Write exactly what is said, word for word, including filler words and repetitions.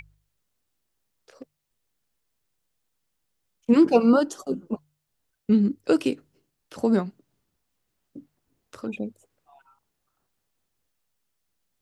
Sinon, comme autre... Mhm. Ok, trop bien. Trop chouette.